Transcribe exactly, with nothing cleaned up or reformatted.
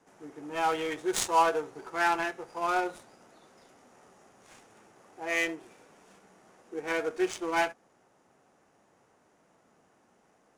We can now use this side of the crown amplifiers, and we have additional amp